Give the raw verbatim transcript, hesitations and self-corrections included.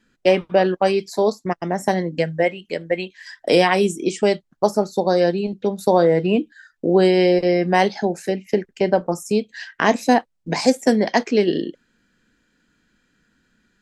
جايبه الوايت صوص مع مثلا الجمبري الجمبري إيه عايز ايه، شويه بصل صغيرين، توم صغيرين، وملح وفلفل كده بسيط. عارفه، بحس ان اكل